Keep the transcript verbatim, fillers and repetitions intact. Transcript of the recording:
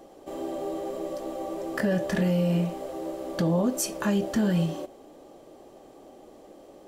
către toți ai tăi.